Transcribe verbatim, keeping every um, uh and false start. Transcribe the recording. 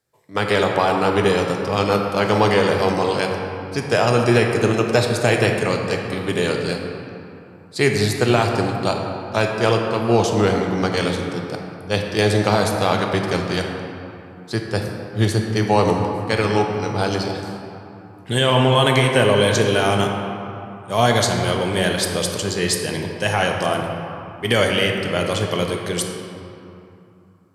Mäkelä painaa videota, tuohan näyttää aika makealle hommalle. Sitten ajateltiin itsekin, että pitäisikö sitä itsekin ruveta tekemään videoita. Ja siitä se sitten lähti, mutta taittiin aloittaa vuosi myöhemmin kuin Mäkelä sitten. Että tehtiin ensin kahdestaan aika pitkälti ja sitten yhdistettiin voiman kerran loppuun vähän lisää. No joo, mulla ainakin itsellä oli silleen aina jo aikaisemmin joku mielestä, että olisi tosi siistiä niin tehdä jotain videoihin liittyvää ja tosi paljon tykkäsin